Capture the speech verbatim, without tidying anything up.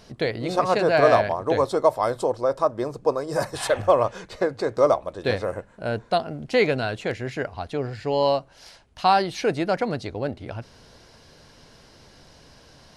对，你想想这得了吗？如果最高法院做出来他的名字不能印在选票上，这这得了吗？这件事儿？呃，当这个呢，确实是哈，就是说，它涉及到这么几个问题哈。